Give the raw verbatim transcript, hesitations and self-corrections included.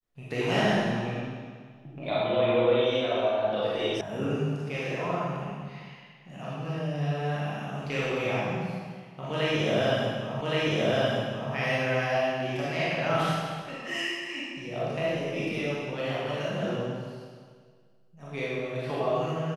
Thằng Tiến á. Ừ. Ngậm ngùi ngùi rồi đổi tiền. Ừ, kêu tụi nó ông ờ, ông chơi quê ổng, ông mới lấy vợ mà ông mới lấy vợ mà không ai ra đi cắm nét rồi đó. Giờ ông thấy vậy biết kêu ông quê ông mới tính luôn. Ông kêu khu ổng